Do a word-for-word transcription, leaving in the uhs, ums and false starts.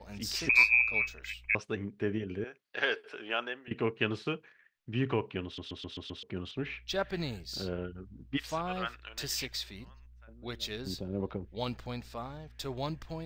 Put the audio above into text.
and six cultures. Aslında de değildi. Evet, dünyanın en büyük okyanusu Büyük Okyanus okyanusmuş. Japanese, ee, five to six feet, which is one point five to one point